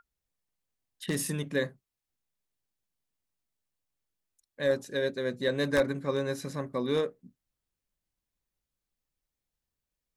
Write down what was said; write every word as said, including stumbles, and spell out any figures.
Kesinlikle. Evet, evet, evet. Ya ne derdim kalıyor ne sesem kalıyor.